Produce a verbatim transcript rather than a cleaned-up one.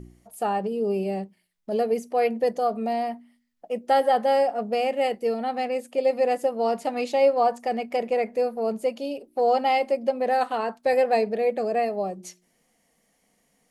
सारी हुई है। मतलब इस पॉइंट पे तो अब मैं इतना ज्यादा अवेयर रहती हूँ ना, मैंने इसके लिए फिर ऐसे वॉच हमेशा ही वॉच कनेक्ट करके रखती हूँ फोन से, कि फोन आए तो एकदम मेरा हाथ पे अगर वाइब्रेट हो रहा है वॉच।